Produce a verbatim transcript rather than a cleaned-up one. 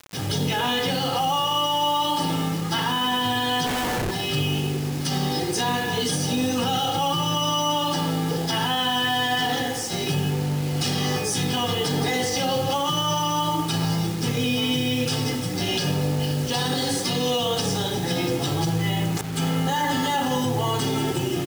God, you're all I need. In darkness, you are all I see. So come and rest your all with me. Driving slow on Sunday morning, I never want to leave.